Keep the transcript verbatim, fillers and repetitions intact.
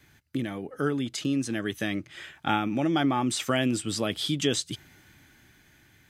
you know, early teens and everything, um, one of my mom's friends was like, he just